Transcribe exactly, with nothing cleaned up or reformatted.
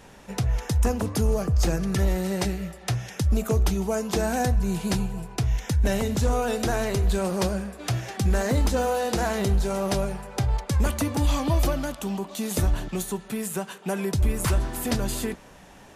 Tangu tuachane niko kiwanjani, na enjoy, na enjoy, na enjoy, na enjoy. Natibu hangover na tumbukiza, nusu pizza, nalipiza, sina shit.